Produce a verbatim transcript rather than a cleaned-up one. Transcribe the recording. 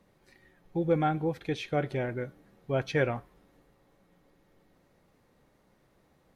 او به من گفت که چیکار کرده و چرا.